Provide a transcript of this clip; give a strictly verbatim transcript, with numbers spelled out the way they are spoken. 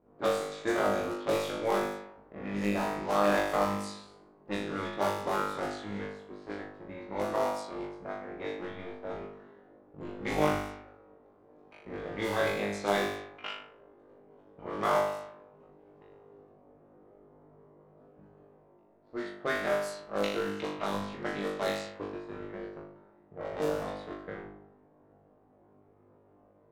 doesn't fit on the replacement one, and the um, line I found didn't really talk about it, so I assume it's specific to these motorbots, so it's not going to get reused on the new one. Here's our new right hand side motor mount. So these plate nuts are thirty foot pounds. You might need a place to put this in. You might have to, you know, hold it on so it's good.